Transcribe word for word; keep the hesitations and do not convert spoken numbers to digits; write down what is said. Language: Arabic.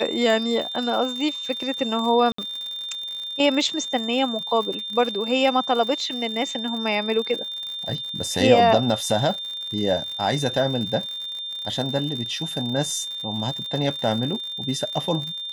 يعني أنا قصدي في فكرة إن هو هي مش مستنية مقابل برضو، هي ما طلبتش من الناس إن هم يعملوا كده. أي بس هي هي قدام نفسها، هي عايزة تعمل ده عشان ده اللي بتشوف الناس الأمهات التانية بتعمله وبيسقفوا لهم.